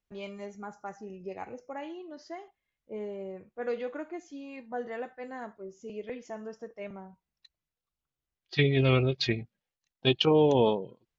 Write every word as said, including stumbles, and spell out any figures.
también es más fácil llegarles por ahí, no sé. Eh, pero yo creo que sí valdría la pena pues seguir revisando este tema. Sí, la verdad sí. De hecho,